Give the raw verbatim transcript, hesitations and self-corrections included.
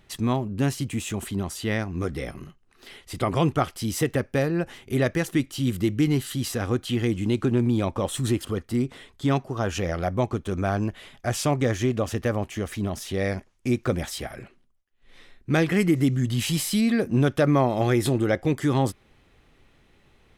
d'institutions financières modernes. C'est en grande partie cet appel et la perspective des bénéfices à retirer d'une économie encore sous-exploitée qui encouragèrent la Banque ottomane à s'engager dans cette aventure financière et commerciale. Malgré des débuts difficiles, notamment en raison de la concurrence